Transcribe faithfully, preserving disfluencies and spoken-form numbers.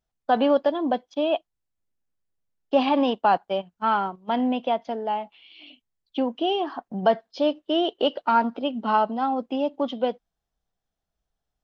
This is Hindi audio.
कभी होता ना बच्चे कह नहीं पाते हाँ मन में क्या चल रहा है, क्योंकि ह- बच्चे की एक आंतरिक भावना होती है कुछ।